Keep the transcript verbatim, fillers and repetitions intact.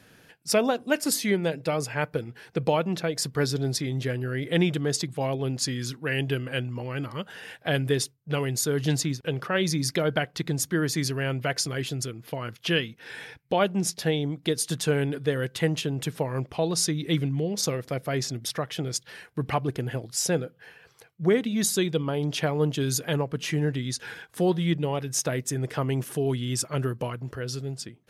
So let, let's assume that does happen. The Biden takes the presidency in January. Any domestic violence is random and minor, and there's no insurgencies, and crazies go back to conspiracies around vaccinations and five G. Biden's team gets to turn their attention to foreign policy, even more so if they face an obstructionist Republican-held Senate. Where do you see the main challenges and opportunities for the United States in the coming four years under a Biden presidency?